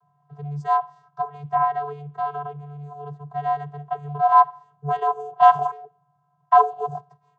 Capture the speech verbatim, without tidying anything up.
في النساء قوله تعالى وإن كان رجل يورث كلالة أو امرأة وله أخ أو أخت